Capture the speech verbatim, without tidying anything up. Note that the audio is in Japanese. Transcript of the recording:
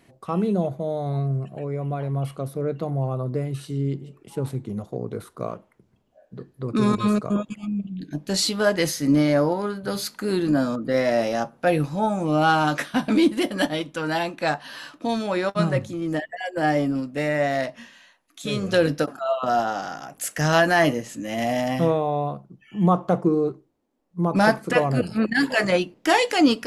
紙の本を読まれますか、それともあの電子書籍の方ですか、ど、どちらですうーか？ん、私はですね、オールドスクールなので、やっぱり本は紙でないとなんか本を読んだ気うん。にならないので、ええ。Kindle とかは使わないですね。あー、全く、全く使わ全く、ないです。うんなんかね、いっかいかにかい